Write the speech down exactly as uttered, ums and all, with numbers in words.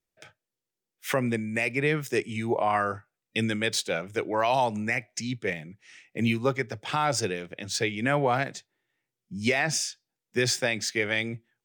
from the negative that you are in the midst of, that we're all neck deep in, and you look at the positive and say, you know what? Yes, this Thanksgiving